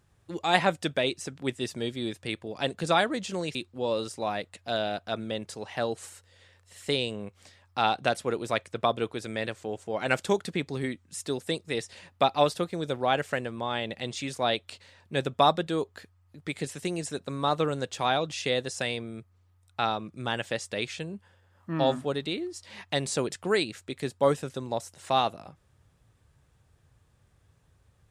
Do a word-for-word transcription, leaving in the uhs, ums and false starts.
I have debates with this movie with people, and because I originally thought it was like a, a mental health thing. Uh, that's what it was like. The Babadook was a metaphor for. And I've talked to people who still think this, but I was talking with a writer friend of mine, and she's like, no, the Babadook, because the thing is that the mother and the child share the same um, manifestation mm. of what it is. And so it's grief because both of them lost the father.